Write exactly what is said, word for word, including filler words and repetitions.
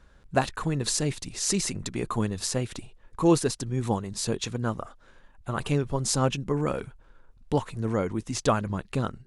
That coin of safety, ceasing to be a coin of safety, caused us to move on in search of another, and I came upon Sergeant Barreau, blocking the road with his dynamite gun.